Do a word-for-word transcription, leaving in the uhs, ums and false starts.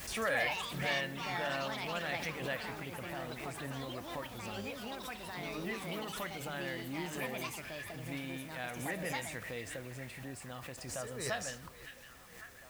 trick, then the one I think is actually pretty compelling is the New Report Designer. The New Report Designer uses the uh, ribbon interface that was introduced in Office two thousand seven.